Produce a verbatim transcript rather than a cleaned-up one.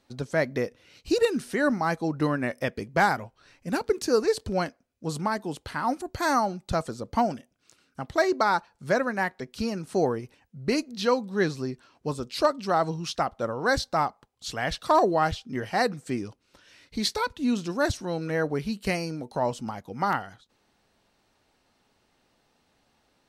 is the fact that he didn't fear Michael during their epic battle, and up until this point was Michael's pound for pound toughest opponent. Now, played by veteran actor Ken Foree, Big Joe Grizzly was a truck driver who stopped at a rest stop slash car wash near Haddonfield. He stopped to use the restroom there where he came across Michael Myers.